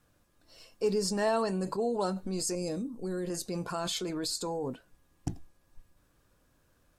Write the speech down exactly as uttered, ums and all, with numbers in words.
It is now in the Goolwa Museum, where it has been partially restored.